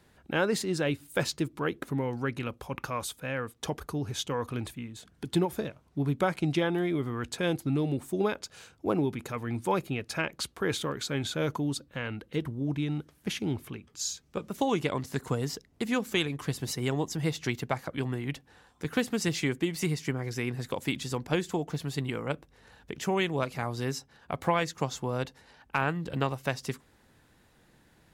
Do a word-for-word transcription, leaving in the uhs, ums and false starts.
Now, this is a festive break from our regular podcast fare of topical historical interviews. But do not fear, we'll be back in January with a return to the normal format when we'll be covering Viking attacks, prehistoric stone circles and Edwardian fishing fleets. But before we get on to the quiz, if you're feeling Christmassy and want some history to back up your mood, the Christmas issue of B B C History magazine has got features on post-war Christmas in Europe, Victorian workhouses, a prize crossword and another festive